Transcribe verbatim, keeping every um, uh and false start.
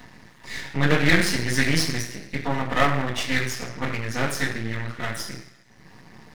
Мы добьемся независимости и полноправного членства в Организации Объединенных Наций.